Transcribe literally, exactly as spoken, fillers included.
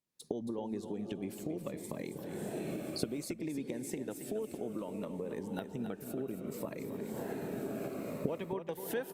oblong is going to be four by five. So basically we can say the fourth oblong number is nothing but four into five. What about the fifth